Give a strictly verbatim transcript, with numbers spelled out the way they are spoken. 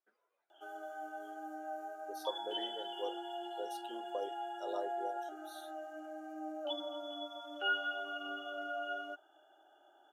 the submarine and were rescued by Allied warships.